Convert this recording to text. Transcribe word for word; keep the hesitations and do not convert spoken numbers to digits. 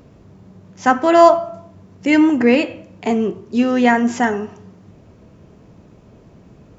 Sapporo Film Grade and Eu Yan Sang